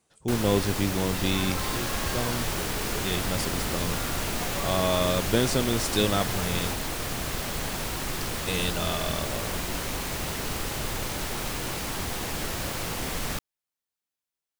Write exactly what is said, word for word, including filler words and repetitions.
Who knows if he's going to be stoned? Yeah, he messed up his phone. Uh, Ben Simmons still not playing. And, uh,